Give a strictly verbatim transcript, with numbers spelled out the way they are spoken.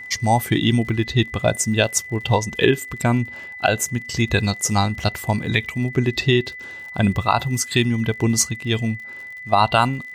Engagement für E-Mobilität bereits im Jahr zweitausendelf begann, als Mitglied der nationalen Plattform Elektromobilität, einem Beratungsgremium der Bundesregierung, war dann